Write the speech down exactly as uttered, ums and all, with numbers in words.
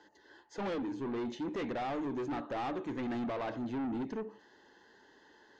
São eles o leite integral e o desnatado, que vem na embalagem de um litro,